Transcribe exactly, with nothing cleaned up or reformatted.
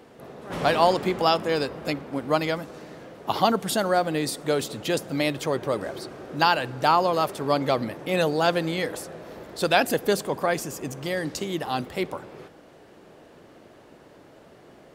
Right, all the people out there that think running government, one hundred percent of revenues goes to just the mandatory programs. Not a dollar left to run government in eleven years. So that's a fiscal crisis. It's guaranteed on paper.